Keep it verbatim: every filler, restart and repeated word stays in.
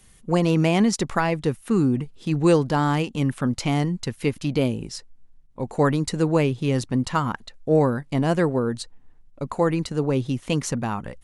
When a man is deprived of food, he will die in from ten to fifty days, according to the way he has been taught, or, in other words, according to the way he thinks about it.